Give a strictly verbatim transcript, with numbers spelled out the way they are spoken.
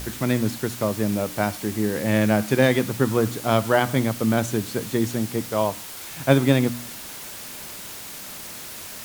My name is Chris Causey. I'm the pastor here, and uh, today I get the privilege of wrapping up a message that Jason kicked off at the beginning of